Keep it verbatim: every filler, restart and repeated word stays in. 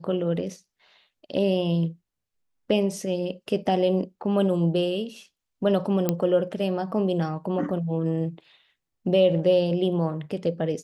colores. Eh, Pensé qué tal en como en un beige, bueno, como en un color crema combinado como con un verde limón, ¿qué te parece?